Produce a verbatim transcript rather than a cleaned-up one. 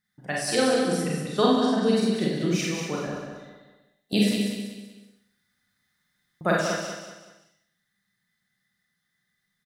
просела из революционных событий предыдущего года. И большой.